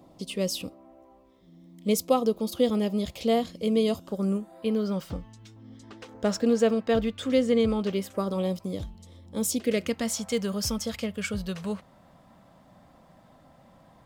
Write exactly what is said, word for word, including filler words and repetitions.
situation. L'espoir de construire un avenir clair et meilleur pour nous et nos enfants. Parce que nous avons perdu tous les éléments de l'espoir dans l'avenir, ainsi que la capacité de ressentir quelque chose de beau.